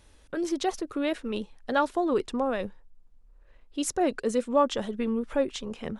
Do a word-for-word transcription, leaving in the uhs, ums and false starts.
Only suggest a career for me, and I'll follow it tomorrow." He spoke as if Roger had been reproaching him.